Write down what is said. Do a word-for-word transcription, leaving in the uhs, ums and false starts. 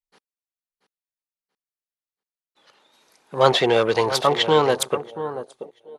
Once we know everything is functional, let's put